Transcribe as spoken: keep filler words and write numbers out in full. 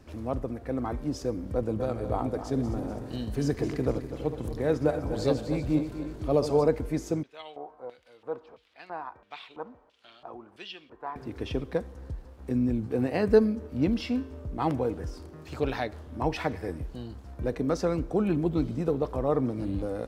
النهارده بنتكلم على الاي سيم، بدل بقى ما يبقى عندك سيم فيزيكال كده بتحطه في الجهاز، لا الجهاز بيجي خلاص هو راكب فيه السيم بتاعه فيرتشوال. انا بحلم او الفيجن بتاعتي كشركه ان البني ادم يمشي معاه موبايل بس في كل حاجه، معهوش حاجه ثانيه. لكن مثلا كل المدن الجديده، وده قرار من